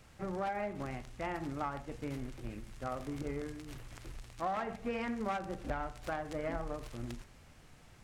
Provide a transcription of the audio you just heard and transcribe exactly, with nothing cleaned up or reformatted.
Away went down lodged in the King's W. All his skin was a tossed by the elephant.